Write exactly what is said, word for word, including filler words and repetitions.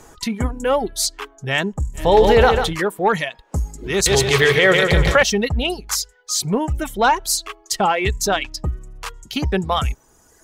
to your nose. Then fold it up to your forehead. This will give your hair the compression it needs. Smooth the flaps, tie it tight. Keep in mind,